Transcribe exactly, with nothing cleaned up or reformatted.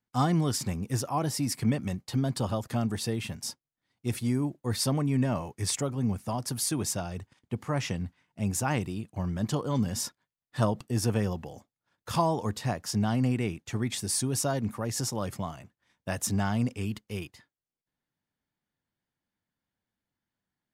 I'm Listening is Odyssey's commitment to mental health conversations. If you or someone you know is struggling with thoughts of suicide, depression, anxiety, or mental illness, help is available. Call or text nine eight eight to reach the Suicide and Crisis Lifeline. That's nine eight eight.